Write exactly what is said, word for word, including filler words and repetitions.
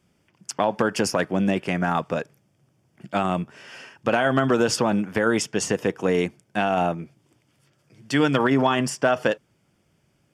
all purchased like when they came out, but um, but I remember this one very specifically. Um, doing the rewind stuff at